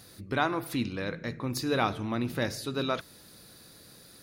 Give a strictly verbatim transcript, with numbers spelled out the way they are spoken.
Il brano "Filler" è considerato un manifesto della